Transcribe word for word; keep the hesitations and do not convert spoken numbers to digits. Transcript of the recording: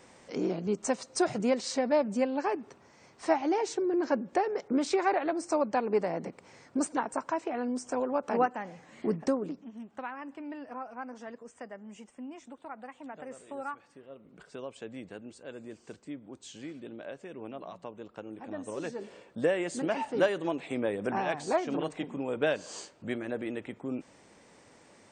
يعني التفتح ديال الشباب ديال الغد. فعلاش من غدا ماشي غير على مستوى الدار البيضاء هذاك مصنع ثقافي على المستوى الوطني الوطني والدولي. طبعا غنكمل غنرجع لك استاذ عبد المجيد فنيش. دكتور عبد الرحيم عطري الصوره غير باقتضاب شديد. هذه المساله ديال الترتيب والتسجيل ديال المآثر وهنا الاعطاب ديال القانون اللي كنهضروا عليه لا يسمح لا يضمن الحمايه، بل بالعكس آه شي مرات كيكون وبال، بمعنى بان كيكون